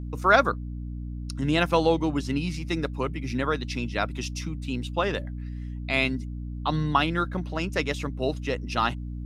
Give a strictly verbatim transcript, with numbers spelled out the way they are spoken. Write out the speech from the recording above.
forever. And the N F L logo was an easy thing to put because you never had to change it out because two teams play there. And a minor complaint, I guess, from both Jet and Giant